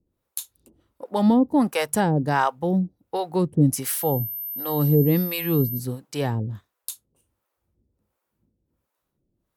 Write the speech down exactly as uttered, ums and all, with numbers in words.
Okpomọkụ nke taa ga-abụ ogo twenty-four na ohere mmiri ozuzo dị ala.